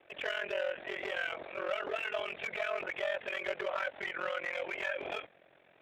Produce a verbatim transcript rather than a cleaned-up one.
Trying to, yeah, run, run it on two gallons of gas and then go do a high-speed run. You know, we have